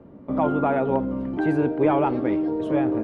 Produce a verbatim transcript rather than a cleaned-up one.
告诉大家说，其实不要浪费，虽然很